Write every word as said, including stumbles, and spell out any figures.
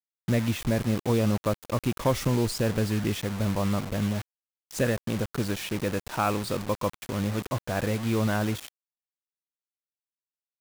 Megismernél olyanokat, akik hasonló szerveződésekben vannak benne. Szeretnéd a közösségedet hálózatba kapcsolni, hogy akár regionális,